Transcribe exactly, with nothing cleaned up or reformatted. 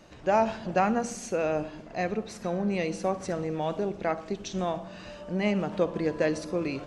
Da, danas Evropska unija i socijalni model praktično nema to prijateljsko lice.